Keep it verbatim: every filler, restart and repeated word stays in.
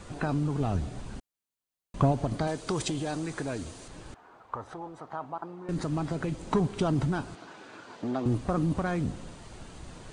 cầm nụ lời có bàn tay tôi chỉ giang đi cái đây có xuốngสถาบัน miền sầm ban ra cái cục chân thế nào nặng prang prang